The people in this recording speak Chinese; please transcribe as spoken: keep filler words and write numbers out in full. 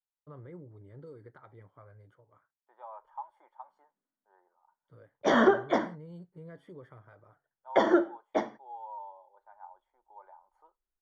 那每五年都有一个大变化的那种吧？这叫常去常新，是这意思吧？对。您您应该去过上海吧？那我我去过，我想想，我去过两次。